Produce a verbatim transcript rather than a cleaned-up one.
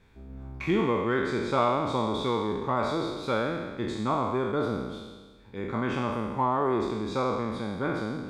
Cuba breaks its silence on the Soviet crisis, saying it's none of their business. A commission of inquiry is to be set up in Saint Vincent